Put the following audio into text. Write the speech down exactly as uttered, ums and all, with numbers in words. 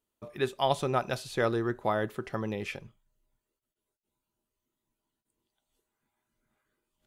It is also not necessarily required for termination.